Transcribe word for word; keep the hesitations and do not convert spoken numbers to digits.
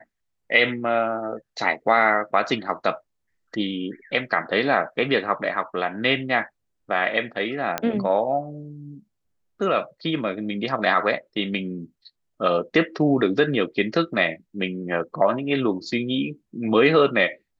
Em ờ, trải qua quá trình học tập thì em cảm thấy là cái việc học đại học là nên nha, và em thấy là Ừ. có, tức là khi mà mình đi học đại học ấy thì mình ờ, tiếp thu được rất nhiều kiến thức này, mình ờ, có những cái luồng suy nghĩ mới hơn này,